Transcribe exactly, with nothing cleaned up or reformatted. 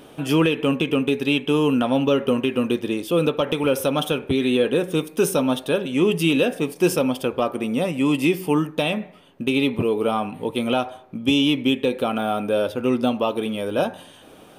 July twenty twenty three to November twenty twenty three. So இந்த particular semester period fifth semester யூஜியில் fifth semester பார்க்குறீங்க. UG full time degree program ஓகேங்களா. BE பிடெக்கான அந்த schedule தான் பார்க்குறீங்க. இதில்